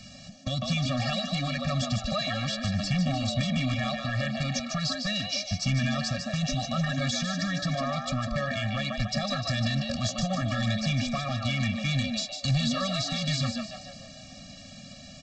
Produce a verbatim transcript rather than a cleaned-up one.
Both teams are healthy when it comes to players, and the Timberwolves may be without their head coach Chris Finch. The team announced that Finch will undergo surgery tomorrow to repair a right patellar tendon that was torn during the team's final game in Phoenix. In his early stages of